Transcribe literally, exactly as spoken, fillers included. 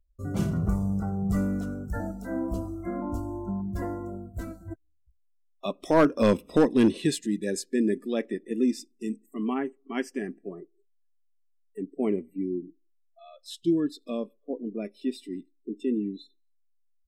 A part of Portland history that's been neglected, at least in, from my, my standpoint and point of view, uh, stewards of Portland Black history continues